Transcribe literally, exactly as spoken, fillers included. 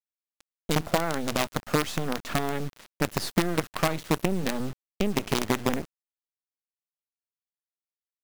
inquiring about the person or time that the Spirit of Christ within them indicated when it